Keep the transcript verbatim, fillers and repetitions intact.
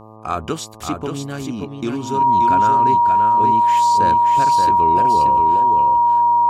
a dost připomínají iluzorní kanály, o nichž se Percival Lowell